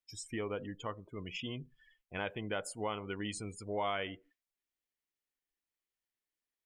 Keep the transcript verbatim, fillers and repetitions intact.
just feel that you're talking to a machine. And I think that's one of the reasons why